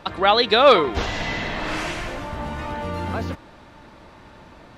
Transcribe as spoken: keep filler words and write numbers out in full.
Rally go!